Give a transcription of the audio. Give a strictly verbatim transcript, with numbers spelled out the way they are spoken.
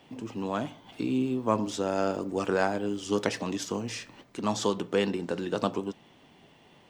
Não é? E vamos aguardar as outras condições que não só dependem da delegação provincial.